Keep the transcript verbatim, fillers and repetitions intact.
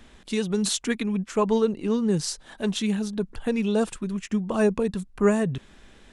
She has been stricken with trouble and illness, and she hasn't a penny left with which to buy a bite of bread.